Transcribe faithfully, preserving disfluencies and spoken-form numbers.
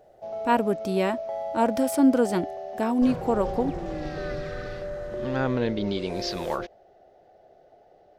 पार्वतीया अर्धचन्द्रजों गावनि खर'खौ I'm gonna be needing some more.